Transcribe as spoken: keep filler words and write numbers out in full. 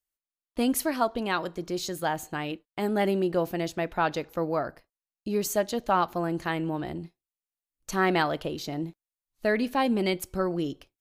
Thanks for helping out with the dishes last night and letting me go finish my project for work. You're such a thoughtful and kind woman. Time allocation, thirty-five minutes per week.